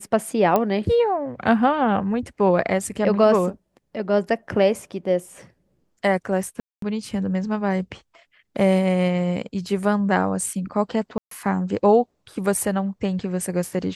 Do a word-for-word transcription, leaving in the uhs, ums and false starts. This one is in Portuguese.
espacial, né? Pium. Aham, muito boa. Essa aqui é Eu muito gosto, boa. eu gosto da Classic dessa. É, a Class tá bonitinha, da mesma vibe. É, e de Vandal, assim, qual que é a tua fave? Ou que você não tem que você gostaria